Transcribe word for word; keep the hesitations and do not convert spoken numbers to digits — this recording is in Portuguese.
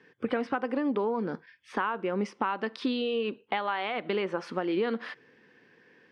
Porque é uma espada grandona, sabe? É uma espada que ela é, beleza, aço valeriano.